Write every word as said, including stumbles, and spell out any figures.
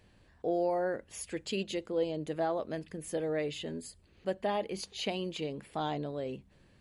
or strategically in development considerations. But that is changing finally.